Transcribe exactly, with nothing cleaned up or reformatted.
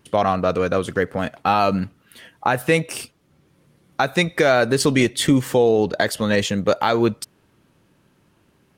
spot on, by the way. That was a great point. Um, I think, I think uh, this will be a twofold explanation, but I would